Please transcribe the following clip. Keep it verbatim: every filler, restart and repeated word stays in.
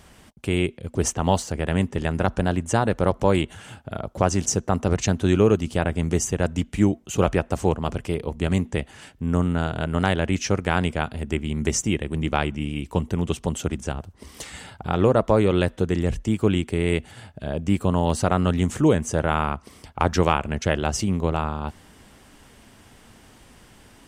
che questa mossa chiaramente li andrà a penalizzare, però poi eh, quasi il settanta per cento di loro dichiara che investirà di più sulla piattaforma, perché ovviamente non, non hai la reach organica e devi investire, quindi vai di contenuto sponsorizzato. Allora poi ho letto degli articoli che eh, dicono saranno gli influencer a, a giovarne, cioè la singola